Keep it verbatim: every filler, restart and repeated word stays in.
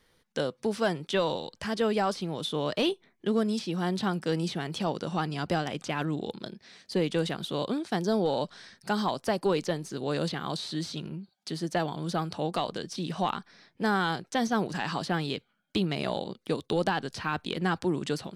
的部分就他就邀请我说，诶，如果你喜欢唱歌，你喜欢跳舞的话，你要不要来加入我们？所以就想说，嗯，反正我刚好再过一阵子，我有想要实行就是在网络上投稿的计划，那站上舞台好像也并没有有多大的差别，那不如就从